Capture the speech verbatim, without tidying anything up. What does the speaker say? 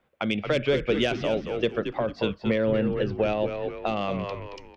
I mean Frederick, but yes, all different parts of Maryland as well. Um,